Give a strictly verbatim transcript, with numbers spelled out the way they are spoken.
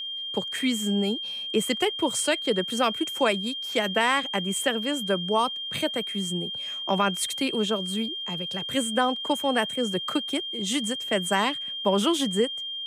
pour cuisiner. Et c'est peut-être pour ça qu'il y a de plus en plus de foyers qui adhèrent à des services de boîtes prêtes à cuisiner. On va en discuter aujourd'hui avec la présidente cofondatrice de Cookit, Judith Fetzer. Bonjour Judith.